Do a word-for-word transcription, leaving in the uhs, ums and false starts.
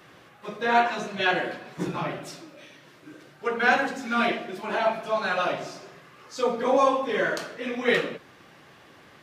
But that doesn't matter tonight. What matters tonight is what happens on that ice. So go out there and win.